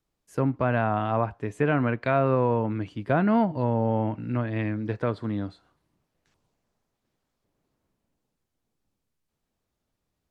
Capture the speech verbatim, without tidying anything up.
¿Son para abastecer al mercado mexicano o no, eh, de Estados Unidos?